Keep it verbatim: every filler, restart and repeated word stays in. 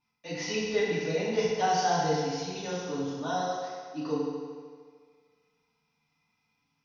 Existen diferentes tasas de suicidios consumados y con